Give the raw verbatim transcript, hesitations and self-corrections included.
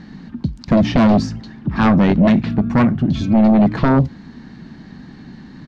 kind of shows how they make the product, which is really, really cool.